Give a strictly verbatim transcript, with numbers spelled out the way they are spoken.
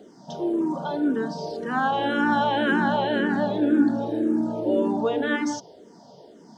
to understand. For when I